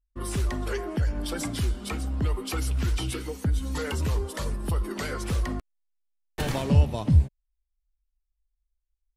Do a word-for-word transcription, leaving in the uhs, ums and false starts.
Chasing shit, chasing, never chasing bitch, chase no bitch, mask up, fuck your mask up. Lova, lova.